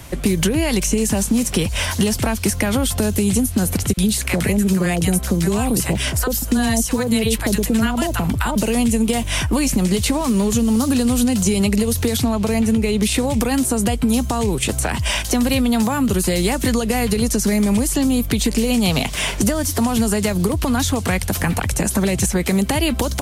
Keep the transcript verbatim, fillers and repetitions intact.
пи джи Алексей Сосницкий. Для справки скажу, что это единственное стратегическое брендинговое агентство в Беларуси. Собственно, сегодня речь пойдет именно об этом, о брендинге. Выясним, для чего он нужен, много ли нужно денег для успешного брендинга и без чего бренд создать не получится. Тем временем вам, друзья, я предлагаю делиться своими мыслями и впечатлениями. Сделать это можно, зайдя в группу нашего проекта ВКонтакте. Оставляйте свои комментарии под